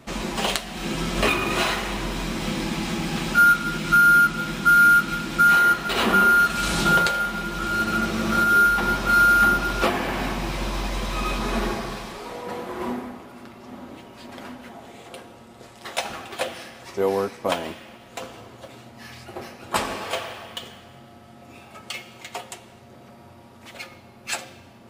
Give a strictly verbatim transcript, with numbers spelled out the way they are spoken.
Still works fine.